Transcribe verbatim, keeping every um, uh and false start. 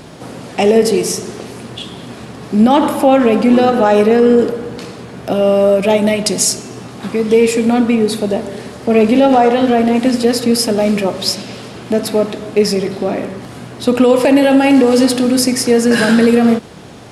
allergies, not for regular viral uh, rhinitis. Okay, they should not be used for that. For regular viral rhinitis, just use saline drops. That's what is required. So chlorpheniramine dose is two to six years is one milligram.